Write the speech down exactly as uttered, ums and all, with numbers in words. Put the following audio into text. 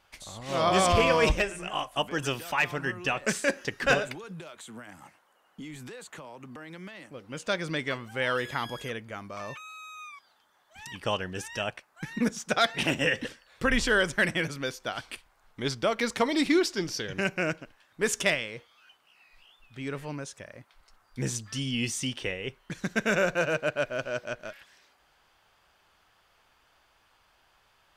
Oh. This K O A has uh, upwards of five hundred ducks to cook. Wood ducks around. Use this call to bring them in. Look, Miss Duck is making a very complicated gumbo. You called her Miss Duck? Miss Duck? Pretty sure her name is Miss Duck. Miss Duck is coming to Houston soon. Miss K. Beautiful Miss K. Miss D U C K.